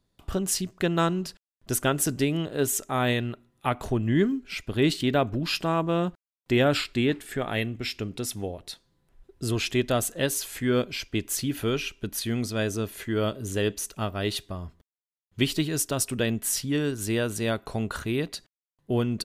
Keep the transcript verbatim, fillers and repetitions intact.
Prinzip genannt. Das ganze Ding ist ein Akronym, sprich jeder Buchstabe, der steht für ein bestimmtes Wort. So steht das S für spezifisch bzw. für selbst erreichbar. Wichtig ist, dass du dein Ziel sehr, sehr konkret und